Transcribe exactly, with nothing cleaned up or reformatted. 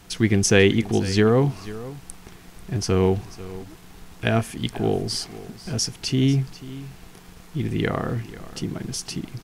So we can say equals zero, and so f equals s of t e to the r t minus t.